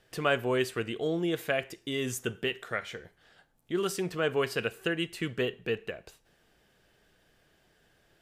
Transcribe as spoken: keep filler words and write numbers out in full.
to my voice where the only effect is the bit crusher. You're listening to my voice at a thirty-two bit bit depth.